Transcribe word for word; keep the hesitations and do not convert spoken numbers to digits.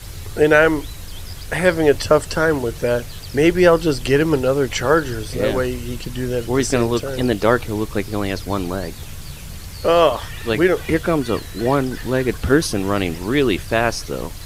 and I'm having a tough time with that. Maybe I'll just get him another charger, so yeah. that way he can do that. Or he's gonna look time. in the dark. He'll look like he only has one leg. Oh, like we don't, here comes a one-legged person running really fast, though.